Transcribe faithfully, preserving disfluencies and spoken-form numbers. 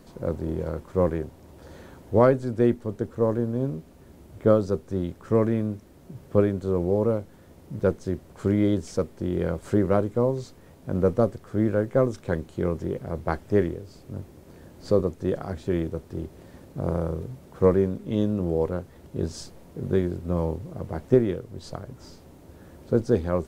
uh, the uh, chlorine. Why did they put the chlorine in? Because that the chlorine put into the water, that it creates that the uh, free radicals, and that that free radicals can kill the uh, bacteria. You know? So that the actually that the uh, chlorine in water is there is no uh, bacteria resides. So it's a health